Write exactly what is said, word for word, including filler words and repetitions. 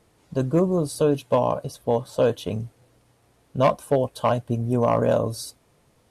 The Google search bar is for searching, not for typing U R Ls.